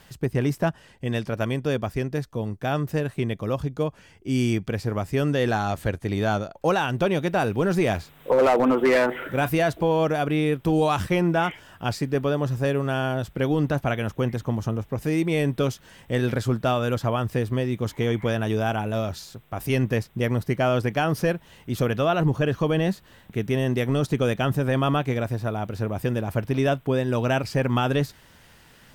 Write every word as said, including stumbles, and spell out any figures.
especialista en el tratamiento de pacientes con cáncer ginecológico y preservación de la fertilidad. Hola, Antonio, ¿qué tal? Buenos días. Hola, buenos días. Gracias por abrir tu agenda, así te podemos hacer unas preguntas para que nos cuentes cómo son los procedimientos, el resultado de los avances médicos que hoy pueden ayudar a los pacientes diagnosticados de cáncer y sobre todo a las mujeres jóvenes que tienen diagnóstico de cáncer de mama, que gracias a la preservación de la fertilidad pueden lograr ser madres.